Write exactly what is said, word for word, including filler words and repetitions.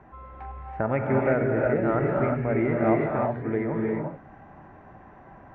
செம க்யூட்டாக இருந்துச்சு. ஆன் ஸ்க்ரீன் மாதிரியே ஆஃப் ஸ்க்ரீன்லேயும்